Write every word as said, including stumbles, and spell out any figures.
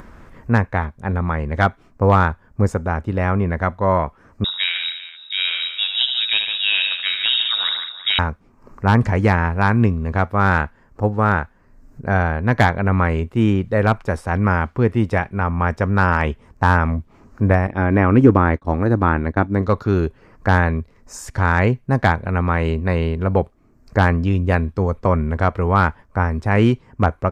หน้ากากอนามัยนะครับเพราะว่าเมื่อสัปดาห์ที่แล้วนี่นะครับก็ร้านขายยาร้านหนึ่งนะครับว่าพบว่าหน้ากากอนามัยที่ได้รับจัดสรรมาเพื่อที่จะนำมาจำหน่ายตามแนวนโยบายของรัฐบาลนะครับนั่นก็คือการขายหน้ากากอนามัยในระบบการยืนยันตัวตนนะครับหรือว่าการใช้บัตรประ